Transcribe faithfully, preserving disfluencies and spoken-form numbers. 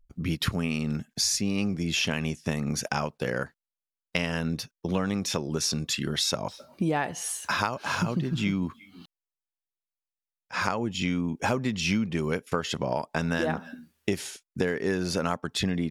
between seeing these shiny things out there and learning to listen to yourself. Yes. How how did you how would you how did you do it, first of all? And then yeah. if there is an opportunity